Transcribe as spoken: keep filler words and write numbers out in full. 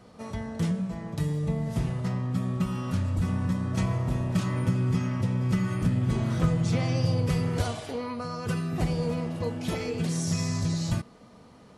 Jane ain't nothing but a painful case.